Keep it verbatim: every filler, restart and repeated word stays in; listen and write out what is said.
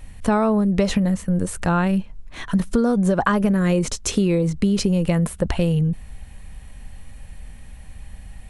sorrow and bitterness in the sky, and floods of agonized tears beating against the pane.